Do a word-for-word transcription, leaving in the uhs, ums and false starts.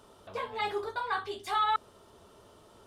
ยังไงคุณก็ต้องรับผิดชอบ